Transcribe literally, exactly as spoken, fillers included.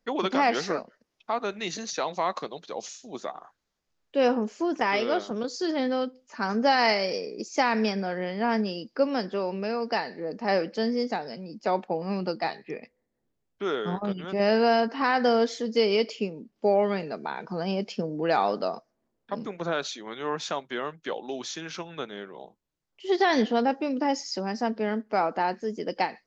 给我的感觉是他的内心想法可能比较复杂。对，很复杂，一个什么事情都藏在下面的人，让你根本就没有感觉他有真心想跟你交朋友的感觉。对，然后你觉得他的世界也挺 boring 的吧，可能也挺无聊的。他并不太喜欢就是向别人表露心声的那种。就是像你说，他并不太喜欢向别人表达自己的感